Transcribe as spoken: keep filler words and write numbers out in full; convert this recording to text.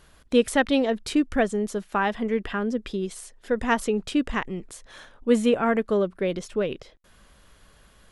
The accepting of two presents of five hundred pounds apiece for passing two patents was the article of greatest weight.